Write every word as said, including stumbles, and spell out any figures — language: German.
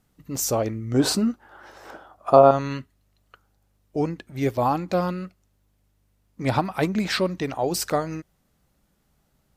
sein müssen. Ähm, und wir waren dann, wir haben eigentlich schon den Ausgang